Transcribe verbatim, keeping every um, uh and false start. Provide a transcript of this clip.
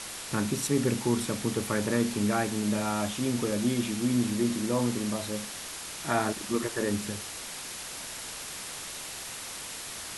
tantissimi percorsi, appunto fare trekking, hiking da cinque, da dieci, quindici, venti km in base alle tue preferenze.